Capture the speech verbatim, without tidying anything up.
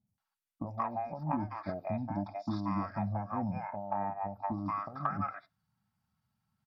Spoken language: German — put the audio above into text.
Der Hauptangesprochen druckste Jochen herum, aber brachte keine